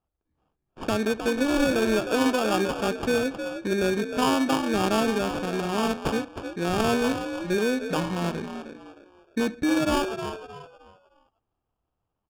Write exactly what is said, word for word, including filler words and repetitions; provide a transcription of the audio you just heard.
Sanduku hili lenye umbo la mstatili limelipamba na rangi ya samawati, yaani bluu bahari. Mipira